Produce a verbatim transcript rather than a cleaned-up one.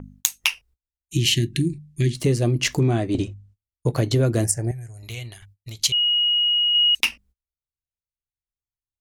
ishatu wagitezamu kikumi abiri okagibaganisamu emirundi ena.